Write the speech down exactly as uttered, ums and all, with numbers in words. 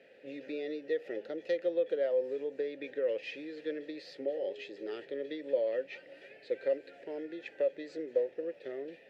you be any different. Come take a look at our little baby girl. She's going to be small. She's not going to be large. So come to Palm Beach Puppies in Boca Raton.